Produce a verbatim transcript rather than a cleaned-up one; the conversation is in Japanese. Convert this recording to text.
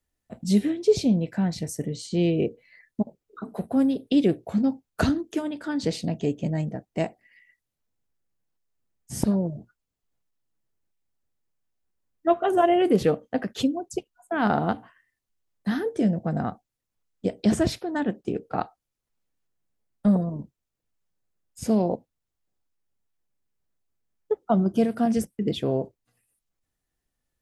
自分自身に感謝するし、もうここにいるこの環境に感謝しなきゃいけないんだって。そう。消化されるでしょ。なんか気持ちがさ、なんていうのかな。や、優しくなるっていうか、うん、そう。向ける感じするでしょ。